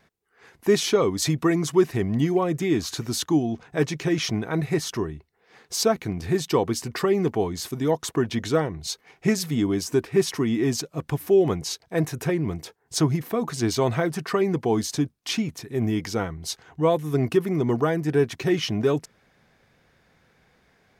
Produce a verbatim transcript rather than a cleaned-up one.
This shows he brings with him new ideas to the school, education and history. Second, his job is to train the boys for the Oxbridge exams. His view is that history is a performance, entertainment, so he focuses on how to train the boys to cheat in the exams, rather than giving them a rounded education they'll